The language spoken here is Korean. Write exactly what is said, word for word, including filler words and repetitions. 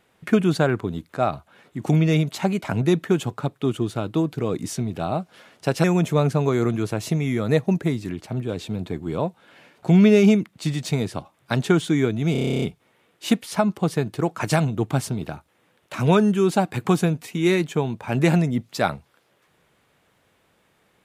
표 조사를 보니까 이 국민의힘 차기 당대표 적합도 조사도 들어 있습니다. 자, 내용은 중앙선거 여론조사 심의위원회 홈페이지를 참조하시면 되고요. 국민의힘 지지층에서 안철수 의원님이 십삼 퍼센트로 가장 높았습니다. 당원조사 백 퍼센트에 좀 반대하는 입장.